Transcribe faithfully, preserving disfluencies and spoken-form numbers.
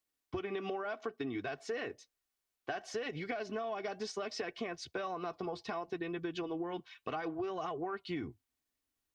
putting in more effort than you. That's it. That's it. You guys know I got dyslexia. I can't spell. I'm not the most talented individual in the world, but I will outwork you.